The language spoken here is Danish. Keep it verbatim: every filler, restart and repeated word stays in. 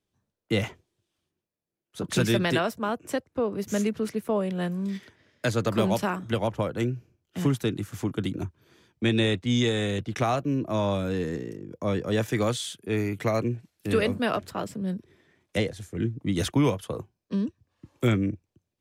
Ja. Så, okay, så, det, så man det, er også meget tæt på, hvis man lige pludselig får en eller anden altså, der bliver råbt, bliver råbt højt, ikke? Fuldstændig for fuld gardiner. Men øh, de, øh, de klarede den, og, øh, og, og jeg fik også øh, klaret den. Øh, du endte med at optræde simpelthen? Ja, ja, selvfølgelig. Jeg skulle jo optræde. Mm. Øhm,